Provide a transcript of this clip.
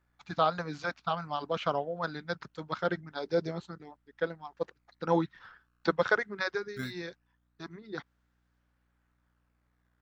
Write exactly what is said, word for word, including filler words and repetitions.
بتتعلم ازاي تتعامل مع البشر عموما، لان انت بتبقى خارج من اعدادي مثلا، لو بنتكلم عن فتره الثانوي بتبقى خارج من اعدادي مية.